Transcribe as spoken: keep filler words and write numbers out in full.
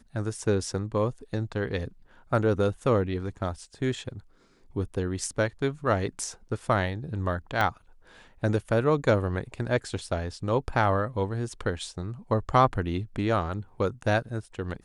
and the citizen both enter it under the authority of the Constitution, with their respective rights defined and marked out, and the federal government can exercise no power over his person or property beyond what that instrument